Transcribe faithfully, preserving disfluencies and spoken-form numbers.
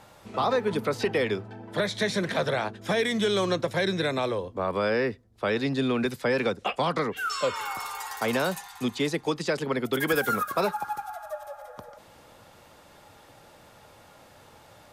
బాబాయ్ కొంచెం ఫ్రస్ట్రేట్ అయ్యాడు. ఫ్రస్ట్రేషన్ కాదురా, ఫైర్ ఇంజిన్ లో ఉన్నంత ఫైర్ ఉందిరా నాలో. బాబాయ్ ఫైర్ ఇంజిన్ లో ఉండేది ఫైర్ కాదు, వాటర్. అయినా నువ్వు చేసే కోతి చేసలకి మనకు దొరికిపోయేటట్టున్నావు. పద.